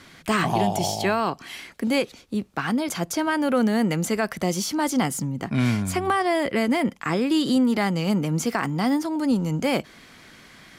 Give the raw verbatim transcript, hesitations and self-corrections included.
이런 뜻이죠. 근데 이 마늘 자체만으로는 냄새가 그다지 심하진 않습니다. 음. 생마늘에는 알리인이라는 냄새가 안 나는 성분이 있는데